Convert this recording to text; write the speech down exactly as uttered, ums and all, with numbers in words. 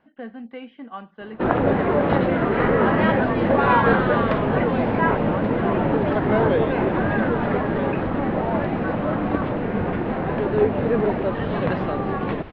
Presentation on silicon.